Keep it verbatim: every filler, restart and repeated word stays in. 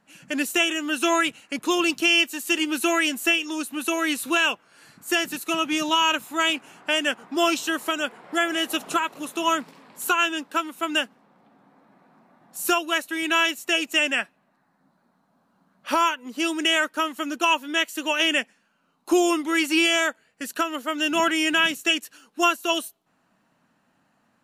in the state of Missouri, including Kansas City, Missouri, and Saint Louis, Missouri as well. Since it's going to be a lot of rain and uh, moisture from the remnants of Tropical Storm Simon coming from the southwestern United States, and uh, hot and humid air coming from the Gulf of Mexico, and uh, cool and breezy air is coming from the northern United States. Once those